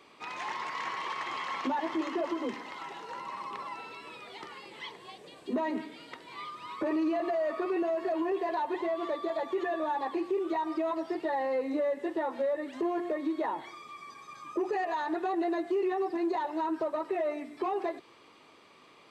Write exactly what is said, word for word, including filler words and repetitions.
Mbak Resmi ke Kudus. Đây, cái này yên đây, cứ bên nơi cái quý cái nào biết xem cái chơi cái chín đơn là cái chín giam cho cái cái cái cái về rồi buôn cái gì vậy? Cú cái là nó bên này nó chỉ riêng cái phần giang ngam tôi có cái con cái